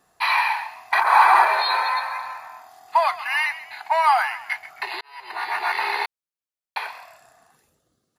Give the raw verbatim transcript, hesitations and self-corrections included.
Hockey Spike!